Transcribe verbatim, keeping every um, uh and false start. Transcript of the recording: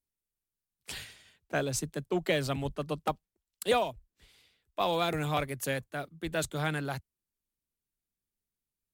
tälle sitten tukensa, mutta totta, joo, Paavo Väyrynen harkitsee, että pitäisikö hänen lähteä